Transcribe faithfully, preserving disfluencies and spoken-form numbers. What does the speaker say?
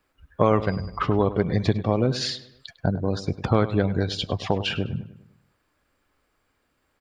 Irwin grew up in Indianapolis and was the third youngest of four children.